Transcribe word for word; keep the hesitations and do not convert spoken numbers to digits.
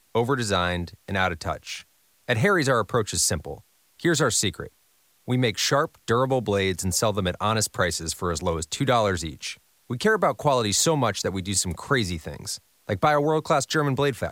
overdesigned, and out of touch. At Harry's, our approach is simple. Here's our secret. We make sharp, durable blades and sell them at honest prices for as low as two dollars each. We care about quality so much that we do some crazy things, like buy a world-class German blade factory.